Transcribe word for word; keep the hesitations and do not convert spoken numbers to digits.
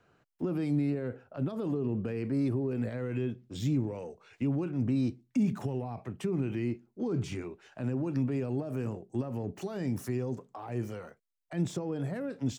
living near another little baby who inherited zero. You wouldn't be equal opportunity, would you? And it wouldn't be a level, level playing field either. And so inheritance